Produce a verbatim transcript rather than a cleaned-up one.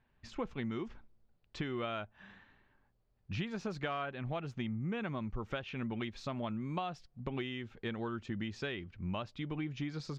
swiftly move to uh, Jesus as God, and what is the minimum profession and belief someone must believe in order to be saved? Must you believe Jesus as